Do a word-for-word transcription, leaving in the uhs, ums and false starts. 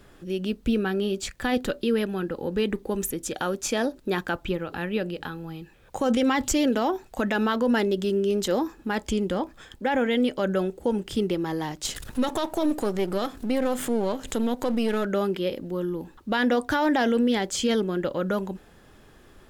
Dhi gi pi mang'ich kaeto iwe mondo obed kuom seche auchiel nyaka piero ariyo gi ang'wen. Kodhi matindo koda mago manigi ng'injo matindo dwarore ni odong kuom kinde malach. Moko kuom kodhigo biro fuwo to moko biro donge bolo. Bando kawo ndalo mia achiel mondo odong.